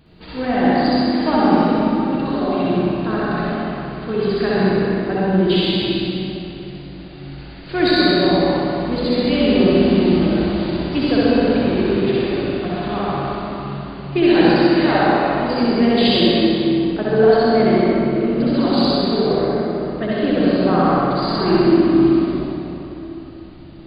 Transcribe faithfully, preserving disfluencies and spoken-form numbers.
Whereas funding would call you out for this kind of admonition. First of all, Mister Daniel Hoover is a political creature at heart. He has held his invention at the last minute in two thousand four when he was allowed to sign